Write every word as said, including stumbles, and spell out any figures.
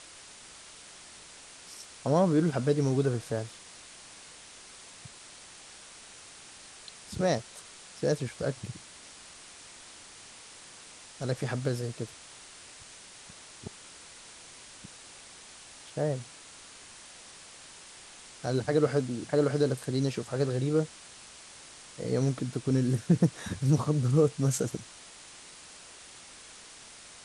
هما بيقولوا الحباية دي موجودة بالفعل. سمعت. سمعت، مش متأكد. قالك في حباية زي كده. مش عارف. الحاجة الوحيدة الحاجة الوحيدة اللي تخليني أشوف حاجات غريبة هي ممكن تكون ال- المخدرات مثلا.